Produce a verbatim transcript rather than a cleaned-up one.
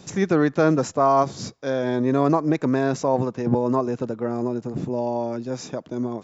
Just need to return the stuffs and, you know, not make a mess all over the table, not litter the ground, not litter the floor. Just help them out.